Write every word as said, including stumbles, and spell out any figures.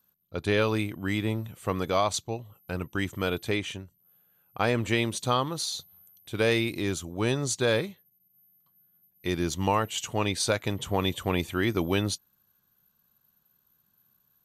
A daily reading from the Gospel and a brief meditation. I am James Thomas. Today is Wednesday. It is March twenty-second, twenty twenty-three. The Wednesday.